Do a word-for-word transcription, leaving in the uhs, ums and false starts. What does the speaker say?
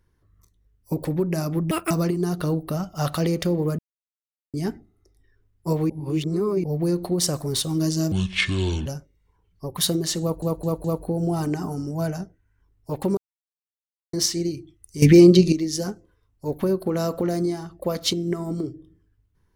okubudaabuda abalina akawuka akaleeta obulwadde obwekuusa ku nsonga z'abakyala, okusomesebwa kuba kw'omwana omuwala, okumanya ensiri, ebyenjigiriza, okwekulaakulanya kwa kinnoomu